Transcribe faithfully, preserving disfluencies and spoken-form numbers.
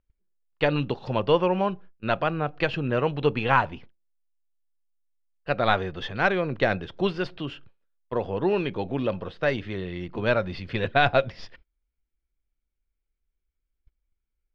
πιάνουν το χωματόδρομο να πάνε να πιάσουν νερό που το πηγάδι. Καταλάβετε το σενάριο, πιάνουν τις κούζες τους, προχωρούν, η κοκούλα μπροστά, η, η κουμέρα της, η φιλενάδα της